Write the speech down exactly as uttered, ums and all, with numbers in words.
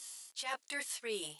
Chapter three.